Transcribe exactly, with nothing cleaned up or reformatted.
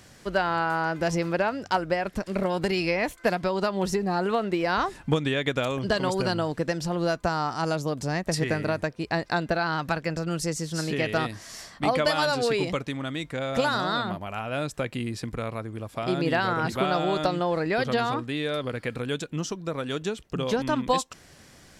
De desembre, Albert Rodríguez, terapeuta emocional, bon dia. Bon dia, què tal? De nou, de nou, que t'hem saludat a, a les dotze, eh? T'he sí. fet entrar, aquí, entrar perquè ens anunciessis una sí. miqueta Vinc el tema d'avui. Sí, compartim una mica. No? M'agrada estar aquí sempre a Ràdio Vilafant. I mira, i has conegut el nou rellotge. Posar-nos al dia, a veure aquest rellotge. No sóc de rellotges, però... Jo tampoc. És...